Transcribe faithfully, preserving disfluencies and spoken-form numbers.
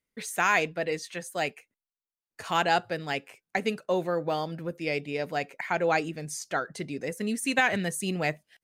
side, but is just like caught up and like I think overwhelmed with the idea of like, how do I even start to do this? And you see that in the scene with